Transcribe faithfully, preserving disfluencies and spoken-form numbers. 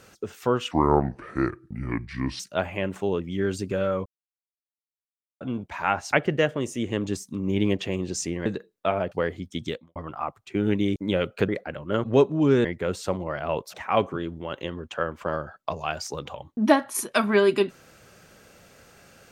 a first round pick, you know, just a handful of years ago. In past, I could definitely see him just needing a change of scenery, uh, where he could get more of an opportunity. You know, could be, I don't know. What would he go somewhere else? Calgary want in return for Elias Lindholm? That's a really good